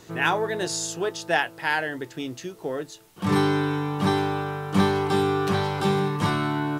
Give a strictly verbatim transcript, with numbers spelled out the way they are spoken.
Now we're going to switch that pattern between two chords.